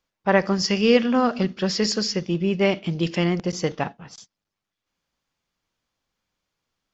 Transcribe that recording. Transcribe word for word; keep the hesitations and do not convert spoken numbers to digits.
Para conseguirlo, el proceso se divide en diferentes etapas.